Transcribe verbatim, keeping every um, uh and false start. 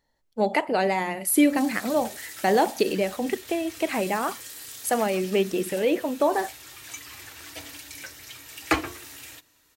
một cách gọi là siêu căng thẳng luôn, và lớp chị đều không thích cái cái thầy đó. Xong rồi vì chị xử lý không tốt á,